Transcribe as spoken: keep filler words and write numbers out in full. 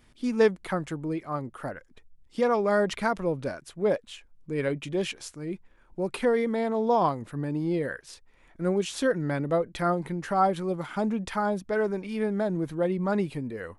he lived comfortably on credit. He had a large capital of debts which, laid out judiciously, will carry a man along for many years, and in which certain men about town contrive to live a hundred times better than even men with ready money can do.